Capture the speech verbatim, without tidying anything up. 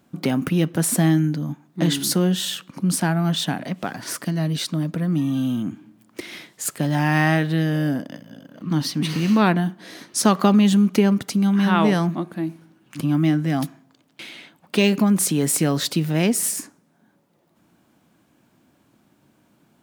O tempo ia passando, hum. as pessoas começaram a achar, epá, se calhar isto não é para mim, se calhar nós temos que ir embora. Só que ao mesmo tempo tinham medo How? dele. Okay. Tinham medo dele. O que é que acontecia se ele estivesse